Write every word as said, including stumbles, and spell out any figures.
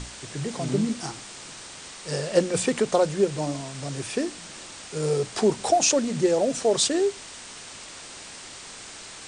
et publique en mmh. deux mille un. Euh, elle ne fait que traduire dans, dans les faits euh, pour consolider, renforcer